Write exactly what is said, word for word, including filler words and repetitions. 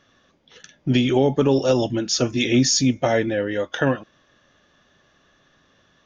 The orbital elements of the A C binary are currently